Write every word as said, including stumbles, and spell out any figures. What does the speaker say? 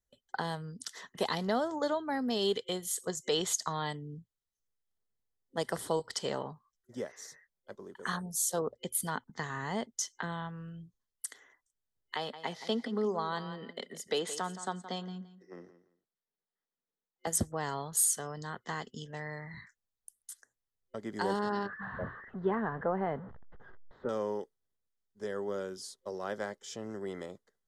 Um, okay, I know Little Mermaid is was based on like a folk tale. Yes, I believe it. Um, so it's not that. Um, I I think Mulan is based on something mm-hmm. as well, so not that either. I'll give you one. Uh, yeah, go ahead. So there was a live action remake